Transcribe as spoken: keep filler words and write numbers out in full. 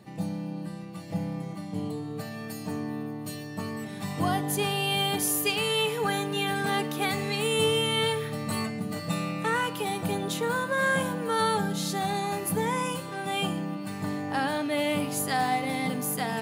What do you see when you look at me? I can't control my emotions lately. I'm excited, I'm sad.